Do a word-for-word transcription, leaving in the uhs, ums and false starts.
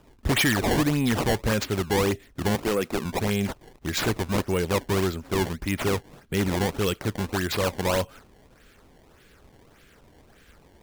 Picture you're sitting in your sweatpants for the day, you don't feel like getting changed, you're sick of microwave leftovers and frozen pizza, maybe you don't feel like cooking for yourself at all.